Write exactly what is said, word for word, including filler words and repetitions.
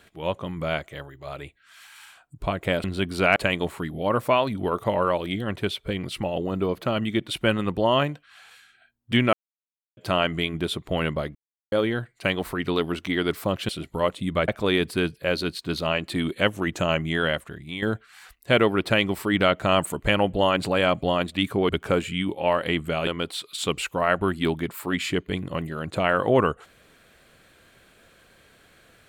Welcome back, everybody. The podcast is exact tangle-free waterfowl. You work hard all year anticipating the small window of time you get to spend in the blind. Do not spend time being disappointed by failure. Tangle-free delivers gear that functions. Is brought to you by exactly as it's designed to every time, year after year. Head over to tangle free dot com for panel blinds, layout blinds, decoy. Because you are a Value Limits subscriber, you'll get free shipping on your entire order.